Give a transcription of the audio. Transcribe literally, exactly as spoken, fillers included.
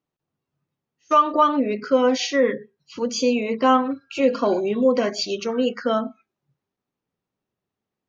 双光鱼科是辐鳍鱼纲巨口鱼目的其中一科。